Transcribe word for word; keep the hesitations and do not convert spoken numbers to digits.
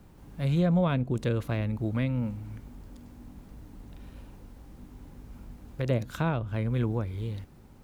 ไอ้เหี้ยเมื่อวานกูเจอแฟนกูแม่งไปแดกข้าวใครก็ไม่รู้ไอ้เหี้ย